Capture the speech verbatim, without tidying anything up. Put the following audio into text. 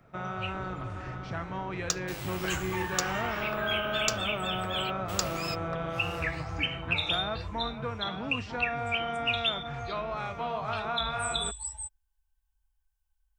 شمایل تو بدیدم نه صف ماند و نه هوشم یا عبا